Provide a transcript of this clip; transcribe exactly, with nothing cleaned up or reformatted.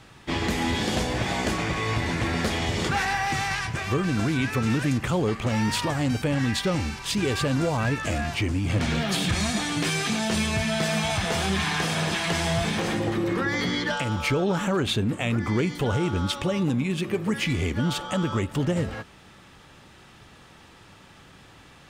Vernon Reid from Living Color playing Sly and the Family Stone, C S N Y, and Jimi Hendrix. And Joel Harrison and Grateful Havens playing the music of Richie Havens and the Grateful Dead.